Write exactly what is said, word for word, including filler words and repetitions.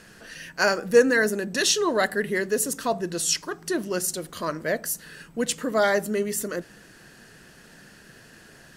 Um, then there is an additional record here. This is called the descriptive list of convicts, which provides maybe some